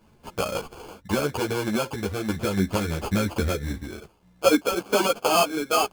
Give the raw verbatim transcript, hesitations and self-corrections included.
So, go to the, go to the home and tell me, nice to have you here. Oh, so, so much for having us up.